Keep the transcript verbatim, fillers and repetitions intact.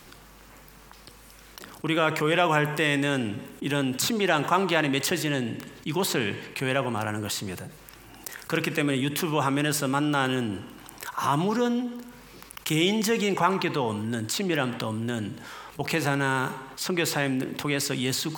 우리가 교회라고 할 때에는 이런 친밀한 관계 안에 맺혀지는 이곳을 교회라고 말하는 것입니다. 그렇기 때문에 유튜브 화면에서 만나는 아무런 개인적인 관계도 없는, 친밀함도 없는 목회자나 선교사님을 통해서 예수